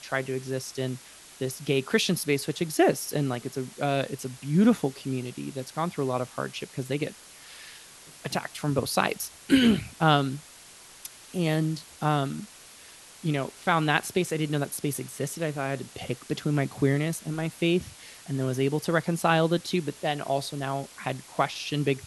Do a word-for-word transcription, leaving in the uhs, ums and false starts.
tried to exist in this gay Christian space, which exists. And like, it's a, uh, it's a beautiful community that's gone through a lot of hardship because they get attacked from both sides. um, and, um, you know, found that space. I didn't know that space existed. I thought I had to pick between my queerness and my faith, and then was able to reconcile the two, but then also now had questioned big